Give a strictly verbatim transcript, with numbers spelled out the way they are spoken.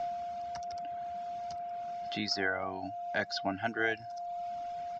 G zero X one hundred